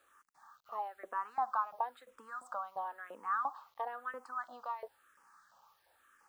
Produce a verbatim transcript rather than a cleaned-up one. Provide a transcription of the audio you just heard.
Hi everybody, I've got a bunch of deals going on right now, and I wanted to let you guys